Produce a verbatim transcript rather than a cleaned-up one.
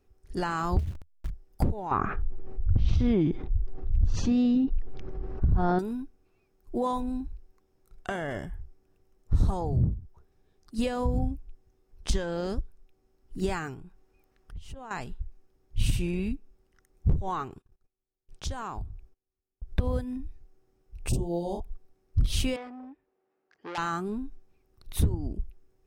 劳垮氏西恒翁尔吼幽折养帅徐晃赵敦卓宣郎祖